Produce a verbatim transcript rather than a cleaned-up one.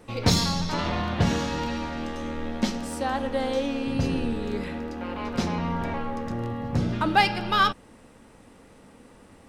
Saturday, I'm making my